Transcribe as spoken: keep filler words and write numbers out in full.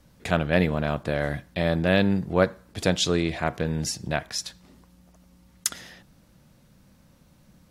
kind of anyone out there, and then what potentially happens next.